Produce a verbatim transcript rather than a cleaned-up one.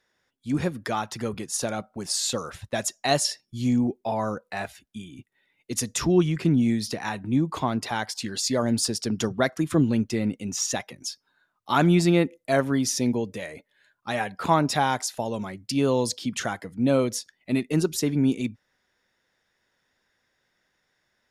you have got to go get set up with Surf. That's S U R F E. It's a tool you can use to add new contacts to your C R M system directly from LinkedIn in seconds. I'm using it every single day. I add contacts, follow my deals, keep track of notes, and it ends up saving me a